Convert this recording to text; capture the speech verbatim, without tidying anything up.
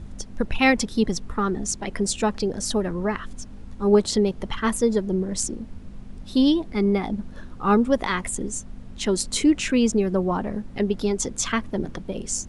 prepared to keep his promise by constructing a sort of raft on which to make the passage of the Mersey. He and Neb, armed with axes, chose two trees near the water and began to attack them at the base.